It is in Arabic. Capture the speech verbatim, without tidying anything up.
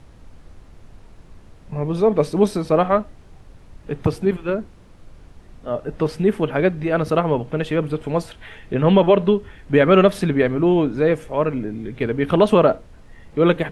ما بالظبط. اصل بص صراحه، التصنيف ده، آه، التصنيف والحاجات دي انا صراحه ما بقتنعش بيها بالذات في مصر. لان هم برضو بيعملوا نفس اللي بيعملوه زي في حوار ال- ال- كده، بيخلصوا ورق، يقول لك